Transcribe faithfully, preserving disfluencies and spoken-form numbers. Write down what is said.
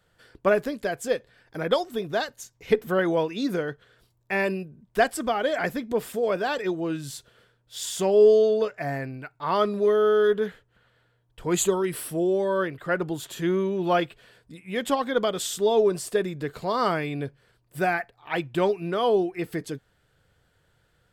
But I think that's it. And I don't think that's hit very well either. And that's about it. I think before that, it was Soul and Onward, Toy Story four, Incredibles two. Like, you're talking about a slow and steady decline that I don't know if it's a